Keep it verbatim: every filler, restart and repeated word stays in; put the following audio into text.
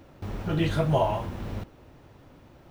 สวัสดีครับหมอ